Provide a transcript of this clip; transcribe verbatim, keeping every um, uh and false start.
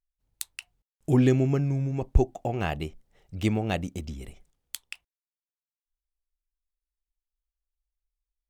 Olemo manumu mapok ong'adi gi mong'adi e diere.